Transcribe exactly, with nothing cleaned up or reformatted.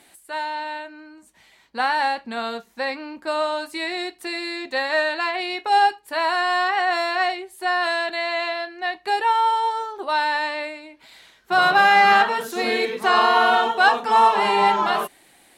sense. Let nothing cause you to delay, but hasten in the good old way. For I have a sweet hope of glory in my